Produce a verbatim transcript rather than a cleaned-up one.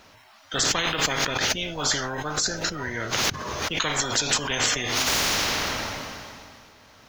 Despite the fact that he was a Roman centurion, he converted to their faith.